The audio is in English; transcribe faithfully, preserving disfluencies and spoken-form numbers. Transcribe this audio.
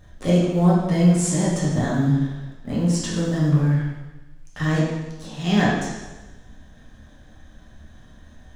They'd want things said to them, things to remember. I can't.